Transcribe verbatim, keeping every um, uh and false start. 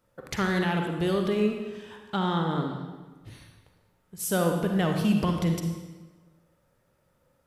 turn out of a building. Um, so, but no, he bumped into